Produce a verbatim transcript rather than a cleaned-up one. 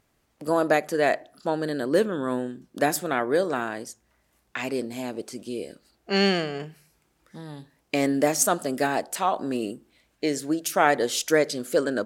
going back to that moment in the living room, that's when I realized I didn't have it to give. Mm. Mm. And that's something God taught me, is we try to stretch and fill in the